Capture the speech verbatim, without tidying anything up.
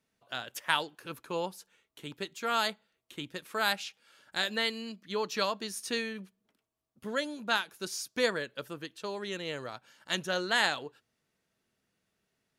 uh, talc, of course. Keep it dry, keep it fresh. And then your job is to bring back the spirit of the Victorian era and allow